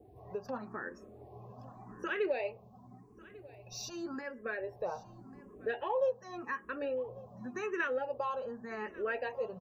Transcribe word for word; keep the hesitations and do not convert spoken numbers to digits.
the twenty-first. So anyway, she lives by this stuff. The only thing, I, I mean, the thing that I love about it is that, like I said,